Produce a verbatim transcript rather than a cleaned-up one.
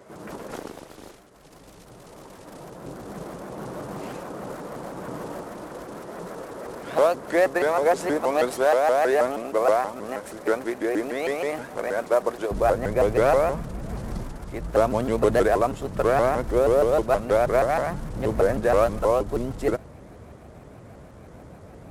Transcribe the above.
Oke, terima kasih pemirsa yang telah menyaksikan video ini. Ternyata percobaannya gagal. Kita mau nyoba dari Alam Sutera ke bandara, nyobain jalan tol Kuncir.